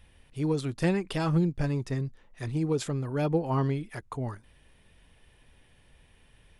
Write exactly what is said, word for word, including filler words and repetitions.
He was Lieutenant Calhoun Pennington, and he was from the rebel army at Corinth.